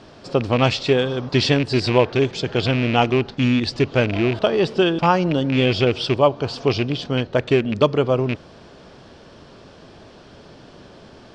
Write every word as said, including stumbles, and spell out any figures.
sto dwanaście tysięcy złotych przekażemy nagród i stypendiów. To jest fajnie, że w Suwałkach stworzyliśmy takie dobre warunki.